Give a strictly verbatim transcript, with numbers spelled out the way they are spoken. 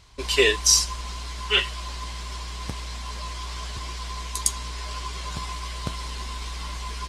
kids. Hmm.